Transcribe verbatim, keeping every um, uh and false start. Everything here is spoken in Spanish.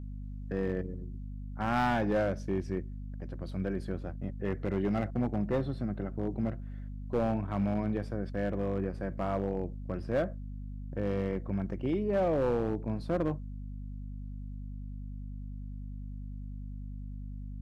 Eh, ah, ya, sí, sí. Las cachapas son deliciosas. Eh, eh, pero yo no las como con queso, sino que las puedo comer con jamón, ya sea de cerdo, ya sea de pavo, cual sea. Eh, con mantequilla o con cerdo.